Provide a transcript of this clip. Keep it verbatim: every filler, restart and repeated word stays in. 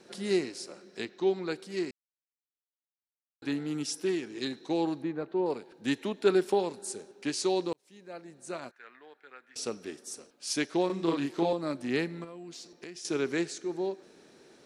Chiesa e con la Chiesa, dei ministeri e il coordinatore di tutte le forze che sono finalizzate all'opera di salvezza. Secondo l'icona di Emmaus, essere vescovo